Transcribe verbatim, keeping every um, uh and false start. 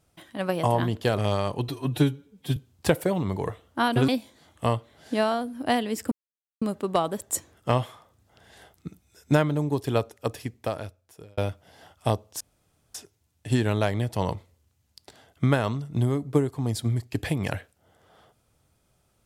Eller vad heter ja, han? Mikael. Uh, och och du, du träffade honom igår? Ja, de är. Ja. Ja, och Elvis kom upp på badet. Ja. Nej, men de går till att, att hitta ett... Uh, att hyra en lägenhet till honom. Men nu börjar det komma in så mycket pengar.